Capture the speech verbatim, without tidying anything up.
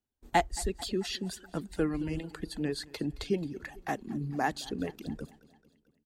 Executions of the remaining prisoners continued at Majdanek in the